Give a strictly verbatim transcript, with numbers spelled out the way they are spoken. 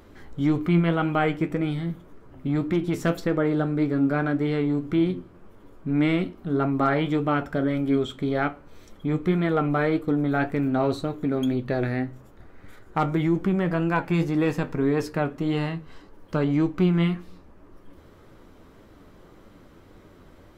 UP में लंबाई कितनी है? यूपी की सबसे बड़ी लंबी गंगा नदी है। यूपी में लंबाई जो बात करेंगे उसकी आप, यूपी में लंबाई कुल मिला के नौ सौ किलोमीटर है। अब यूपी में गंगा किस ज़िले से प्रवेश करती है? तो यूपी में